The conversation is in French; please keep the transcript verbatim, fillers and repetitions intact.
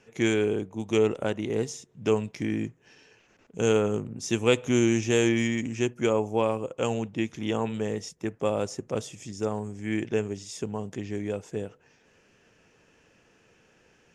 que Google A D S. Donc, euh, euh, c'est vrai que j'ai eu, j'ai pu avoir un ou deux clients, mais c'était pas, c'est pas suffisant vu l'investissement que j'ai eu à faire.